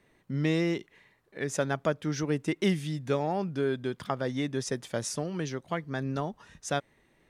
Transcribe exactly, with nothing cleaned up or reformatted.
Mais euh, ça n'a pas toujours été évident de, de travailler de cette façon. Mais je crois que maintenant, ça